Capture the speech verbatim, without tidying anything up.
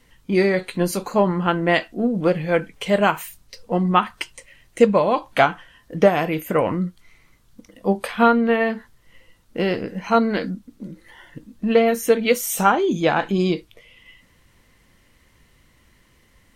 I öknen så kom han med oerhörd kraft och makt tillbaka därifrån. Och han, eh, han läser Jesaja i